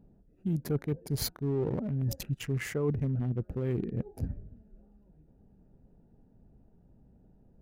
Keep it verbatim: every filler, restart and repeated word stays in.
He took it to school and his teacher showed him how to play it.